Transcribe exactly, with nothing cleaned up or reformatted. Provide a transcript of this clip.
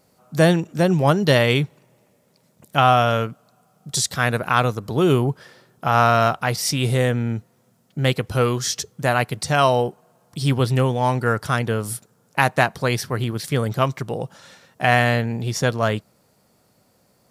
then then one day, uh, just kind of out of the blue, uh, I see him make a post that I could tell he was no longer kind of at that place where he was feeling comfortable. And he said, like,